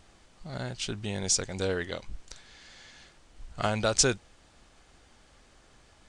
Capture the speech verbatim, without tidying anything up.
Uh, it should be any second. There we go. And that's it.